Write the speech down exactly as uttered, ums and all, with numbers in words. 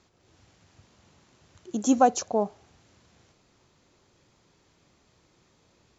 иди в очко